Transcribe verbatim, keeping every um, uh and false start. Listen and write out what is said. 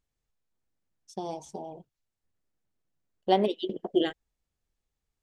ใช่ใช่แล้วในยิงคือ